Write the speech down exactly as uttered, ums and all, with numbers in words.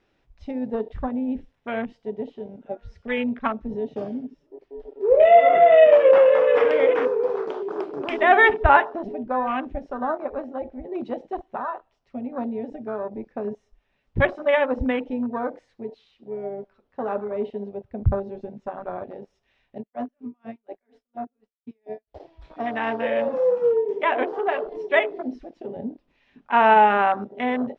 to the twenty-first edition of Screen Compositions. We never thought this would go on for so long. It was like really just a thought twenty-one years ago, because personally I was making works which were collaborations with composers and sound artists and friends of mine like Ursula who's here and others. Yeah, Ursula straight from Switzerland. Um, and